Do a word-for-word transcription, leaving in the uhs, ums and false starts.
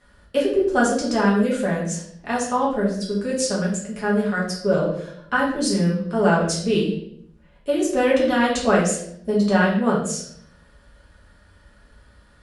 If it be pleasant to dine with your friends, as all persons with good stomachs and kindly hearts will, I presume, allow it to be, it is better to dine twice than to dine once.